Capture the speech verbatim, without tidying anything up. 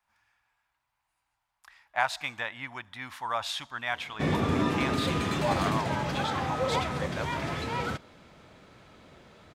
Asking that you would do for us supernaturally what we can't see on our own, just to help us to remember.